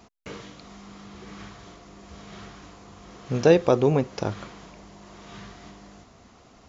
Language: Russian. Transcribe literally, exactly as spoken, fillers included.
Дай подумать так.